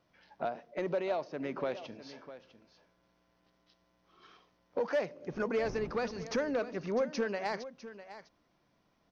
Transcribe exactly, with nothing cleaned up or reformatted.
Uh, anybody else have any questions? Okay, if nobody has any questions, turn up, if you would, turn to Acts.